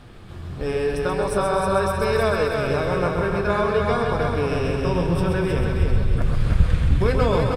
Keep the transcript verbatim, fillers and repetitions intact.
Eh, estamos a la espera de que hagan la prueba hidráulica para que todo funcione bien. Bueno.